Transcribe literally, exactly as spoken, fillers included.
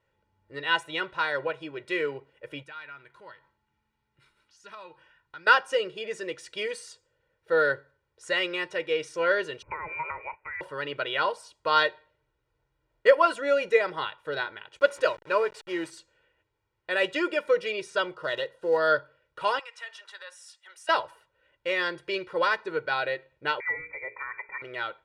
and then asked the umpire what he would do if he died on the court. So, I'm not saying heat is an excuse for saying anti-gay slurs and for anybody else, but it was really damn hot for that match. But still, no excuse. And I do give Fognini some credit for calling attention to this himself and being proactive about it, not coming out